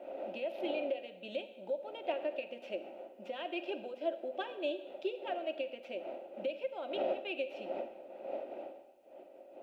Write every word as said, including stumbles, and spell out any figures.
Gas সিলিন্ডারের বিলে গোপনে টাকা কেটেছে, যা দেখে বোঝার উপায় নেই কী কারণে কেটেছে। দেখে তো আমি ক্ষেপে গেছি।